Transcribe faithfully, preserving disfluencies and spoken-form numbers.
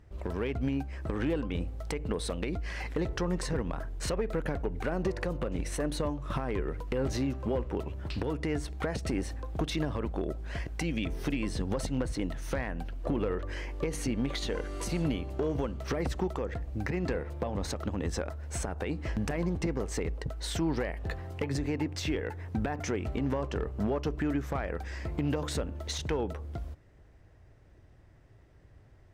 Redmi, Realme, Tecno सँगै इलेक्ट्रोनिक्सहरुमा सबै प्रकारको branded company Samsung, Haier, L G, Whirlpool, Voltage, Prestige, कुचिनाहरुको TV, fridge, washing machine, fan, cooler, AC, mixture, chimney, oven, rice cooker, grinder pound सक्नुहुनेछ। साथै dining table set, सू rack, executive chair, battery, inverter, water purifier, induction stove